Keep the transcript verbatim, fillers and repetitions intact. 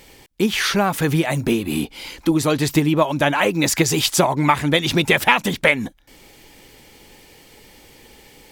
Ich schlafe wie ein Baby. Du solltest dir lieber um dein eigenes Gesicht Sorgen machen, wenn ich mit dir fertig bin.